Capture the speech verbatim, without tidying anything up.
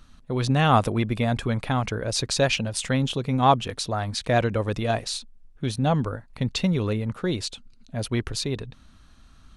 It was now that we began to encounter a succession of strange-looking objects lying scattered over the ice, whose number continually increased as we proceeded.